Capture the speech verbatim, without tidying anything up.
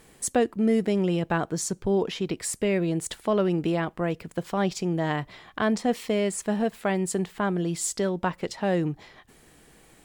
spoke movingly about the support she'd experienced following the outbreak of the fighting there and her fears for her friends and family still back at home,